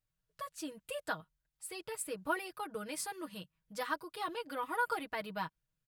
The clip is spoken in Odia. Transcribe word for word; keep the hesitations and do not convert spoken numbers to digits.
ତ ଚିନ୍ତିତ! ସେଇଟା ସେଭଳି ଏକ ଡୋନେସନ୍ ନୁହେଁ ଯାହାକୁ କି ଆମେ ଗ୍ରହଣ କରିପାରିବା।